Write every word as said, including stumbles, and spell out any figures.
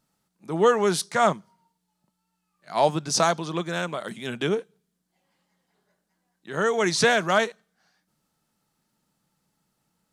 The word was come. All the disciples are looking at him like, are you going to do it? You heard what he said, right?